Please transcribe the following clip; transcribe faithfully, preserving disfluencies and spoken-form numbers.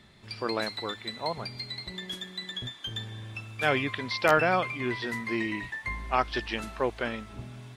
for lamp working only. Now you can start out using the oxygen propane